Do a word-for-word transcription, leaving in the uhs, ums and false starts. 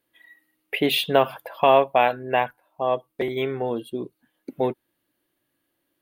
پیشنهادها و نقدها به این موضوع